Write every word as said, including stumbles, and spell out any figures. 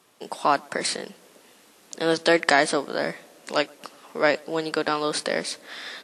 quad person. And the third guy's over there, like right when you go down those stairs.